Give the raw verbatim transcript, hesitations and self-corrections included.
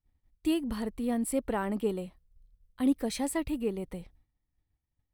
कित्येक भारतीयांचे प्राण गेले आणि कशासाठी गेले ते?